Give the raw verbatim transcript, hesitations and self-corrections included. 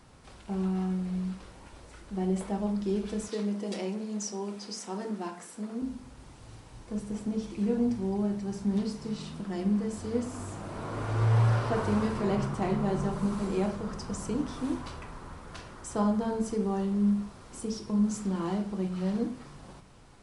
ähm, weil es darum geht, dass wir mit den Engeln so zusammenwachsen, dass das nicht irgendwo etwas mystisch Fremdes ist, vor dem wir vielleicht teilweise auch noch in Ehrfurcht versinken, sondern sie wollen sich uns nahe bringen